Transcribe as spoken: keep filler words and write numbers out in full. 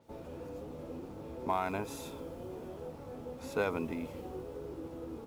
minus seventy